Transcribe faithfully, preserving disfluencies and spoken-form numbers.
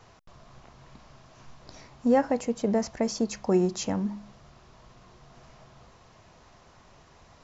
я хочу тебя спросить кое чем